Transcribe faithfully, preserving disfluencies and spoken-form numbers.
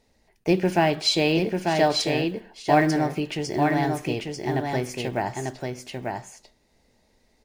They provide shade, they provide shelter, shade, shelter, ornamental features in ornamental landscape, features in and a place to rest. And a place to rest.